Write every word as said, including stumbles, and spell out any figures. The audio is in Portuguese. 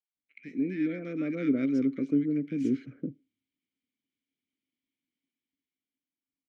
Nem nem era nada grave, era só coisa da minha cabeça.